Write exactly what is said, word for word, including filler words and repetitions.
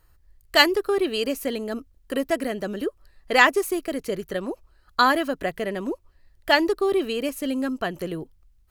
కందుకూరి వీరేశలింగం కృతగ్రంథములు రాజశేఖర చరిత్రము ఆరవ ప్రకరణము కందుకూరి వీరేశలింగం పంతులు